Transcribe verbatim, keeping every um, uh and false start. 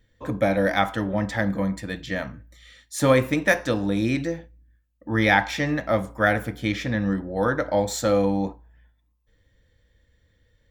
better after one time going to the gym. So I think that delayed reaction of gratification and reward also